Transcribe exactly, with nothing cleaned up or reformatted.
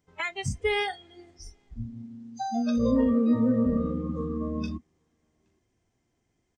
and it still is.